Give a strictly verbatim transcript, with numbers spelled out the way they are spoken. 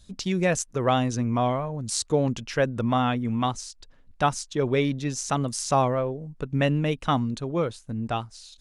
You guessed the rising morrow, and scorn to tread the mire you must. Dust your wages, son of sorrow, but men may come to worse than dust.